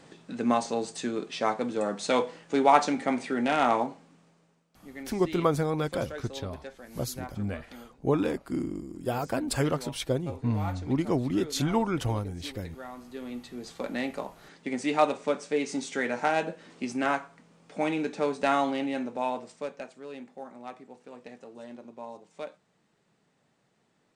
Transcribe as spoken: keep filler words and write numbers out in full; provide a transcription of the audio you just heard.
the muscles to shock absorb. So if we watch them come through now, 같은 것들만 생각날까요? 그렇죠. 맞습니다. 네. 원래 그 야간 자율학습 시간이 음. 우리가 우리의 진로를 정하는 시간이에요. You can see how the foot's facing straight ahead. He's not pointing the toes down, landing on the ball of the foot. That's really important. A lot of people feel like they have to land on the ball of the foot.